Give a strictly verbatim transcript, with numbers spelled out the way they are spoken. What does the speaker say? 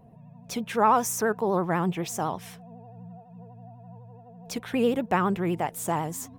to draw a circle around yourself, to create a boundary that says,